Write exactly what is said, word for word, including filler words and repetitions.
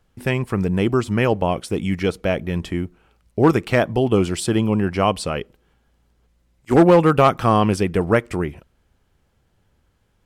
thing from the neighbor's mailbox that you just backed into, or the cat bulldozer sitting on your job site. your welder dot com is a directory